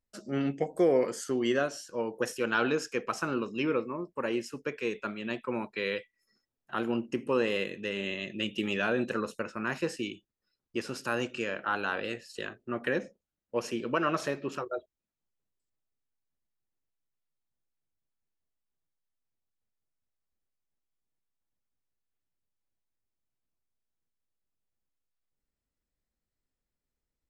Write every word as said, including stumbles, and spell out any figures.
un poco subidas o cuestionables que pasan en los libros, ¿no? Por ahí supe que también hay como que algún tipo de, de, de intimidad entre los personajes y, y eso está de que a la vez, ¿ya? ¿No crees? O sí, bueno, no sé, tú sabrás.